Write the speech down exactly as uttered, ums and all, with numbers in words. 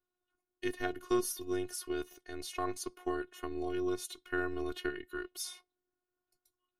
It had close links with and strong support from loyalist paramilitary groups.